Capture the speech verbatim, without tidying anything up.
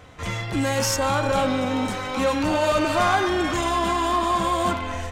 내 사랑은 영원한 곳